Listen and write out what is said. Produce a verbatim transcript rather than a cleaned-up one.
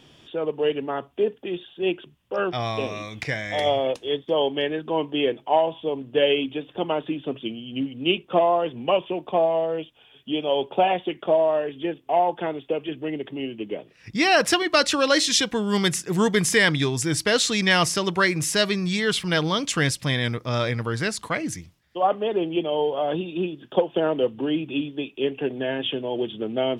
celebrating my fifty-sixth birthday. Oh, okay. Uh, and so, man, it's going to be an awesome day. Just come out and see some unique cars, muscle cars, you know, classic cars, just all kind of stuff, just bringing the community together. Yeah, tell me about your relationship with Ruben, Ruben Samuels, especially now celebrating seven years from that lung transplant uh, anniversary. That's crazy. So I met him, you know, uh, he, he's co-founder of Breathe Easy International, which is a non